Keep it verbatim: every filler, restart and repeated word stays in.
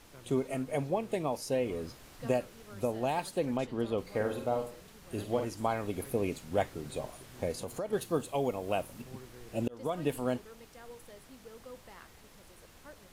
to it. And, and one thing I'll say is that the last thing Mike Rizzo cares about is what his minor league affiliates' records are. Okay, so Fredericksburg's oh and eleven, and their run differential